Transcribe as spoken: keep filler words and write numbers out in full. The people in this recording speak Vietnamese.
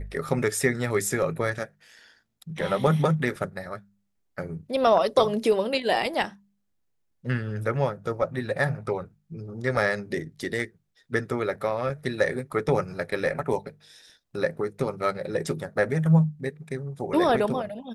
kiểu không được siêng như hồi xưa ở quê thôi, kiểu nó bớt bớt À, đi phần nào ấy. Ừ. nhưng mà mỗi Còn, tuần trường vẫn đi lễ nha. ừ, đúng rồi, tôi vẫn đi lễ hàng tuần. Ừ, nhưng mà để chỉ đi, bên tôi là có cái lễ cuối tuần là cái lễ bắt buộc ấy. Lễ cuối tuần và ngày lễ chủ nhật, bà biết đúng không, biết cái vụ Đúng lễ rồi, cuối đúng rồi, tuần. đúng rồi.